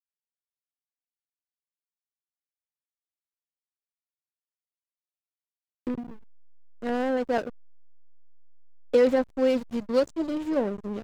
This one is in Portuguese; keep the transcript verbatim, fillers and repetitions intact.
Ah, legal. Eu já fui de duas religiões, já.